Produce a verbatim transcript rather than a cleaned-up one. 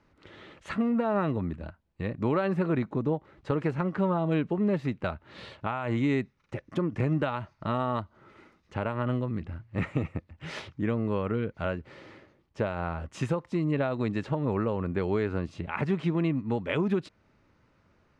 상당한 겁니다. 예? 노란색을 입고도 저렇게 상큼함을 뽐낼 수 있다. 아, 이게 좀 된다. 아, 자랑하는 겁니다. 이런 거를 알아. 자, 지석진이라고 이제 처음에 올라오는데 오혜선 씨 아주 기분이 뭐 매우 좋지.